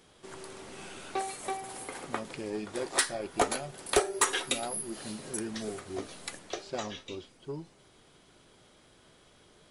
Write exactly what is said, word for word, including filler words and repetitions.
Okay, that's tight enough. Now we can remove this sound post too.